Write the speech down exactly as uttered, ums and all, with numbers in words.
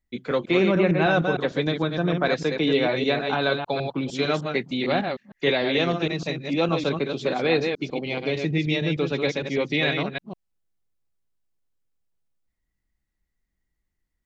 Y creo que no harían nada porque a fin de cuentas me parece que llegarían a la conclusión objetiva que la vida no tiene sentido a no ser que tú se la ves. Y como ya no tiene sentimiento, entonces ¿qué sentido tiene, no?